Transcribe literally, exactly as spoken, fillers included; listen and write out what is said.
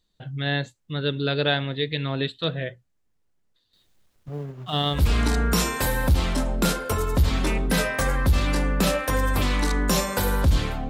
मैं मतलब लग रहा है मुझे कि नॉलेज तो है। हम्म। अम,